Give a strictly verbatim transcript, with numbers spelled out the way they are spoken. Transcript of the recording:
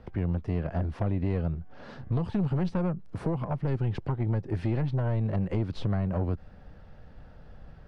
experimenteren en valideren. Mocht u hem gemist hebben, vorige aflevering sprak ik met Viresh Narain en Evert Semijn over